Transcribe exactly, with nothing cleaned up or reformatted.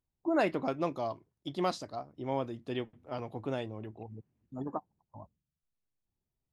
国内とかなんか行きましたか？今まで行った旅、あの国内の旅行で。何度か。